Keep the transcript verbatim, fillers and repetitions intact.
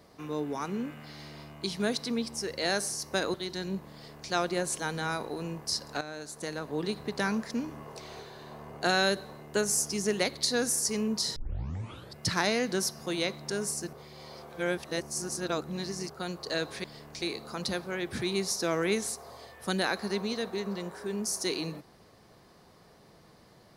Number one. Ich möchte mich zuerst bei Reden Claudia Slana und äh, Stella Rohlig bedanken. Äh, dass diese Lectures sind Teil des Projektes Contemporary Prehistories von der Akademie der Bildenden Künste in